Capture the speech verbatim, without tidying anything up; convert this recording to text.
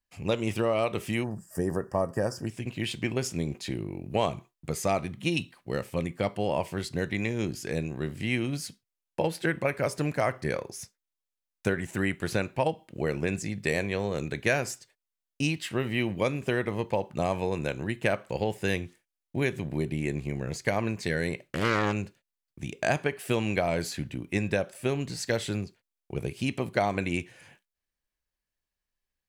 Let me throw out a few favorite podcasts we think you should be listening to. One, Besotted Geek, where a funny couple offers nerdy news and reviews bolstered by custom cocktails. thirty-three percent Pulp, where Lindsay, Daniel, and a guest each review one-third of a pulp novel and then recap the whole thing with witty and humorous commentary. And the Epic Film Guys, who do in-depth film discussions with a heap of comedy.